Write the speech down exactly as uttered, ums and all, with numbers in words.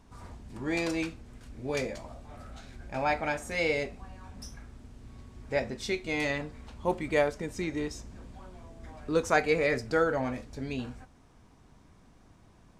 really well. And like when I said that the chicken, hope you guys can see this, looks like it has dirt on it to me.